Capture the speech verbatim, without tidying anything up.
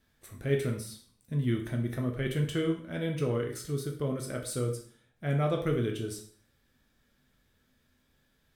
from patrons. And you can become a patron too and enjoy exclusive bonus episodes and other privileges.